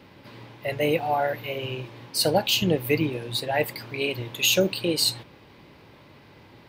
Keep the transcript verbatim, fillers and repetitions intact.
and they are a selection of videos that I've created to showcase